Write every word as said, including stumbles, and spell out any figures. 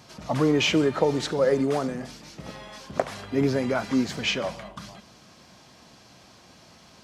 I bring this shoe that Kobe scored eighty-one in. Niggas ain't got these for sure.